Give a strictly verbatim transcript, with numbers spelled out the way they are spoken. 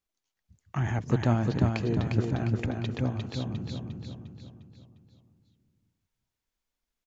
I have the diet of a kid and a family of twenty dollars.